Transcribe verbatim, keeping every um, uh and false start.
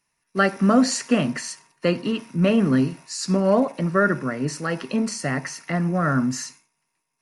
Like most skinks, they eat mainly small invertebrates like insects and worms.